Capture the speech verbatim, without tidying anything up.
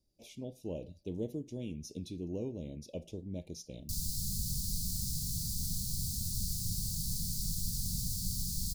National flood, the river drains into the lowlands of Turkmenistan.